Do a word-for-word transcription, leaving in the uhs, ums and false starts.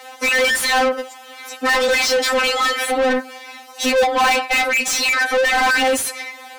Lyrics out. Revelation twenty-one four. He will wipe every tear from their eyes.